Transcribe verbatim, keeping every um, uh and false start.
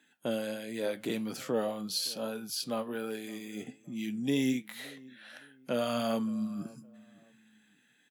Uh, yeah, Game of Thrones. Uh, it's not really unique. Um,